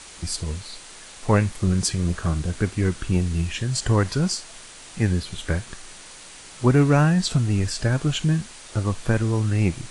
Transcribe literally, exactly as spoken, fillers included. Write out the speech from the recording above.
source for influencing the conduct of European nations towards us, in this respect, would arise from the establishment of a federal navy,